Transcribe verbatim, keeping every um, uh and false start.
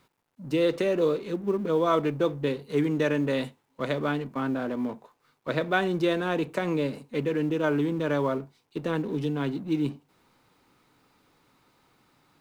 jeeteɗo e ɓurɓe wawde dogde e windere nde o heɓani pandale makko. O heɓani jeenari kange e deɗodiral winderewal hitande ujunaji ɗiɗi